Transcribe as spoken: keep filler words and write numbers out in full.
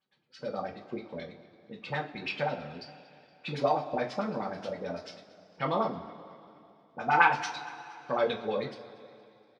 said I quickly. It can't be shadows. She's off by sunrise, I guess. Come on. Avast! Cried a voice.